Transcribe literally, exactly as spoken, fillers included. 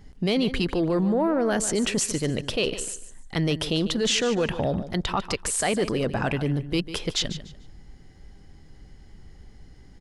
Many people were more or less interested in the case, and they came to the Sherwood home and talked excitedly about it in the big kitchen.